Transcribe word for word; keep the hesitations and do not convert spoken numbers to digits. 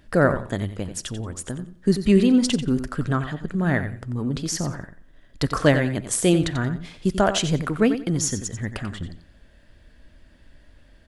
Girl then advanced towards them, whose beauty Mister Booth could not help admiring the moment he saw her, declaring at the same time he thought she had great innocence in her countenance.